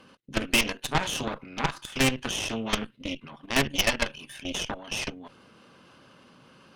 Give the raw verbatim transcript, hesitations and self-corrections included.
Der binne twa soarten nachtflinters sjoen dy't noch net earder yn Fryslân sjoen.